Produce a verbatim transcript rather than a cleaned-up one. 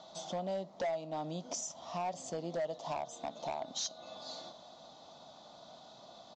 داستان داینامیکس هر سری داره ترسناکتر میشه.